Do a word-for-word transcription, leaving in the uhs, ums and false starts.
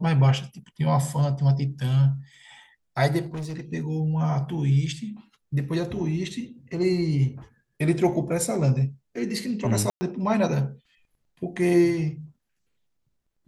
lá embaixo, tipo, tinha uma Fan, tinha uma Titan. Aí depois ele pegou uma Twist. Depois da Twist, ele, ele trocou para essa Lander. Ele disse que não troca essa Hum. Lander por mais nada. Porque